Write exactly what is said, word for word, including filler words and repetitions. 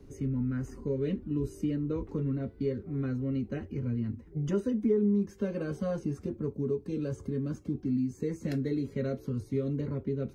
muchísimo más joven, luciendo con una piel más bonita y radiante. Yo soy piel mixta grasa, así es que procuro que las cremas que utilice sean de ligera absorción, de rápida absorción.